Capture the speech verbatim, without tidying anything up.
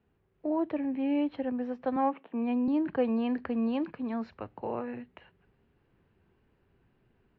Утром, вечером, без остановки меня Нинка, Нинка, Нинка не успокоит.